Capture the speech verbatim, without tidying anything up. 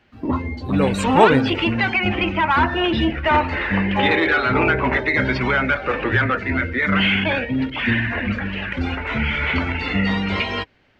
Los jóvenes. Chiquito, que deprisa vas, mi hijito. Quiero ir a la luna, con que fíjate si voy a andar tortugueando aquí en la tierra.